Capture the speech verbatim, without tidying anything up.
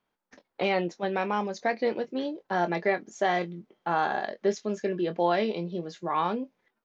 And when my mom was pregnant with me, uh, my grandpa said, uh, this one's going to be a boy, and he was wrong.